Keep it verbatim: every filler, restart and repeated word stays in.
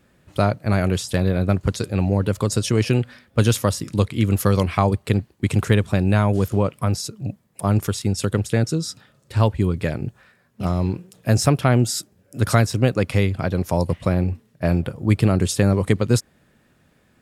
that, and I understand it, and then puts it in a more difficult situation. But just for us to look even further on how we can we can create a plan now with what uns, unforeseen circumstances to help you again. Yeah. Um, and sometimes the clients admit, like, hey, I didn't follow the plan, and we can understand that. Okay, but this